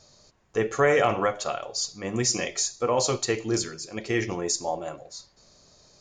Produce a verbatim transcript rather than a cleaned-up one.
They prey on reptiles, mainly snakes, but also take lizards and occasionally small mammals.